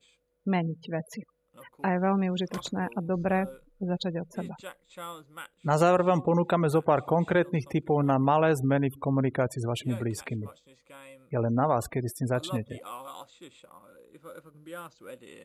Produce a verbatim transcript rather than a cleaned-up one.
meniť veci. A je veľmi užitočné a dobré začať od seba. Na záver vám ponúkame zo pár konkrétnych tipov na malé zmeny v komunikácii s vašimi blízkymi. Je len na vás, kedy s tým začnete.